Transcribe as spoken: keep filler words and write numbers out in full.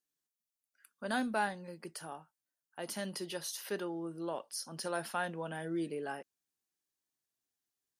When I'm buying a guitar, I tend to just fiddle with lots until I find one I really like.